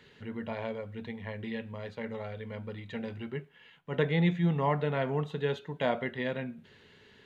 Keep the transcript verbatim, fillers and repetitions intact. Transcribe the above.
every bit, I have everything handy at my side, or I remember each and every bit. But again, if you not, then I won't suggest to tap it here and